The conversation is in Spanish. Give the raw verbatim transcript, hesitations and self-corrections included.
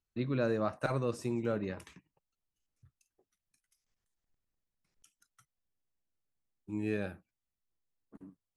Película de Bastardo sin Gloria. Ni idea.